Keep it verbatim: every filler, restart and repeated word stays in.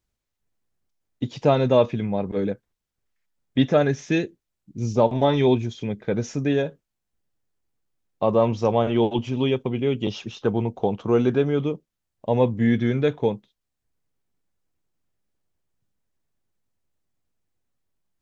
İki tane daha film var böyle. Bir tanesi Zaman Yolcusunun Karısı diye. Adam zaman yolculuğu yapabiliyor. Geçmişte bunu kontrol edemiyordu. Ama büyüdüğünde kont